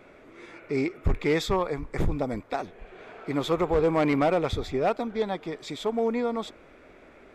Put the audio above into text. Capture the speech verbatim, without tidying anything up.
y porque eso es, es fundamental. Y nosotros podemos animar a la sociedad también a que si somos unidos nos